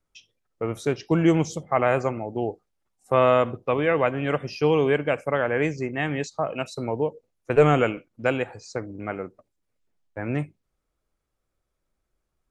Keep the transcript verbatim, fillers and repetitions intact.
ما بيفصلش كل يوم الصبح على هذا الموضوع. فبالطبيعي وبعدين يروح الشغل ويرجع يتفرج على ريلز، ينام يصحى نفس الموضوع. فده ملل، ده اللي يحسسك بالملل بقى. فاهمني؟